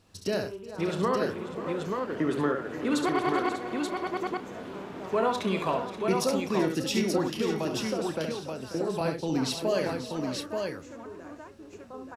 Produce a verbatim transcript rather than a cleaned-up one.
Dead. He was murdered. He was murdered. He was murdered. He was murdered. He was murdered. What else can you call it? What it's else can you call it? It's unclear if the two were killed by the suspects or by police fire. Police fire.